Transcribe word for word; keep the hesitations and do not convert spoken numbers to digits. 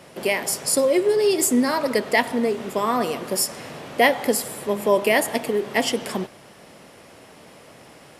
gas. So it really is not like a definite volume, because that because for, for gas I could actually compare